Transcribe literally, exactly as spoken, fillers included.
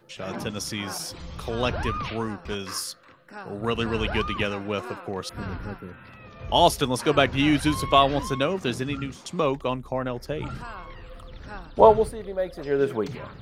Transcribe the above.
Uh, Tennessee's collective group is really, really good together with, of course. Austin, let's go back to you. Zeusify wants to know if there's any new smoke on Carnell Tate. Well, we'll see if he makes it here this weekend.